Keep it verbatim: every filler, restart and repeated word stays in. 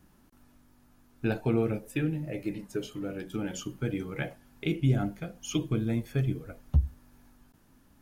La colorazione è grigia sulla regione superiore e bianca su quella inferiore.